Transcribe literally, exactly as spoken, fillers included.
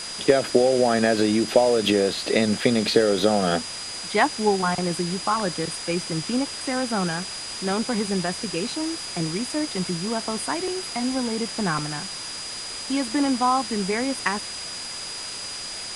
Jeff Woolwine as a ufologist in Phoenix, Arizona. Jeff Woolwine is a ufologist based in Phoenix, Arizona, known for his investigations and research into U F O sightings and related phenomena. He has been involved in various aspects